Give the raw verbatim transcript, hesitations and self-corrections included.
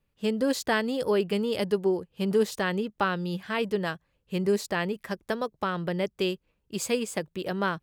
ꯍꯤꯟꯗꯨꯁꯇꯥꯅꯤ ꯑꯣꯏꯒꯅꯤ ꯑꯗꯨꯕꯨ ꯍꯤꯟꯗꯨꯁꯇꯥꯅꯤ ꯄꯥꯝꯃꯤ ꯍꯥꯏꯗꯨꯅ ꯍꯤꯟꯗꯨꯁꯇꯥꯅꯤ ꯈꯛꯇꯃꯛ ꯄꯥꯝꯕ ꯅꯠꯇꯦ, ꯏꯁꯩ ꯁꯛꯄꯤ ꯑꯃ